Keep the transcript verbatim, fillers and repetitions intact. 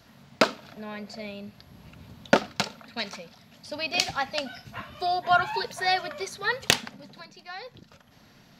nineteen, twenty. So we did, I think, four bottle flips there with this one, with twenty go.